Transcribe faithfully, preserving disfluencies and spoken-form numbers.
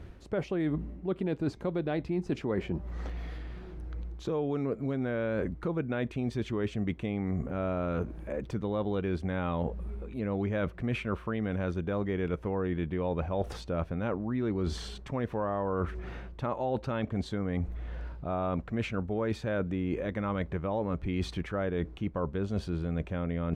especially looking at this COVID nineteen situation? So when when the COVID nineteen situation became uh, to the level it is now, you know, we have Commissioner Freeman has a delegated authority to do all the health stuff, and that really was twenty-four hour, t- all time consuming. Um, Commissioner Boyce had the economic development piece to try to keep our businesses in the county on